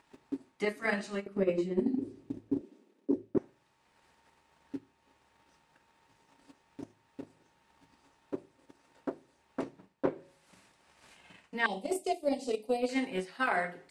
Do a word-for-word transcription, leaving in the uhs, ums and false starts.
differential equation now this differential equation is hard